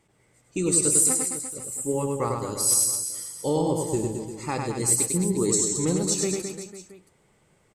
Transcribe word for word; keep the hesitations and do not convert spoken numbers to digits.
He was the second of four brothers, all of whom had the distinguished military